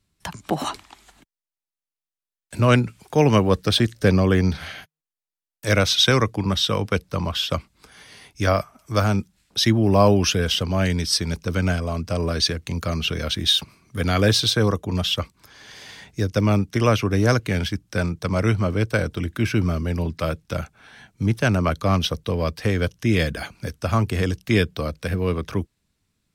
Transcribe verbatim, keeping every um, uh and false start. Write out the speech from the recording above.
puhua? Noin kolme vuotta sitten olin erässä seurakunnassa opettamassa ja vähän sivulauseessa mainitsin, että Venäjällä on tällaisiakin kansoja, siis venäläisessä seurakunnassa. Ja tämän tilaisuuden jälkeen sitten tämä ryhmän vetäjä tuli kysymään minulta, että mitä nämä kansat ovat, he eivät tiedä, että hanki heille tietoa, että he voivat rukkia.